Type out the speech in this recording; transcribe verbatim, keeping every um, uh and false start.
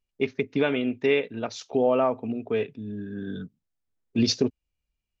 effettivamente la scuola o comunque il- l'istruzione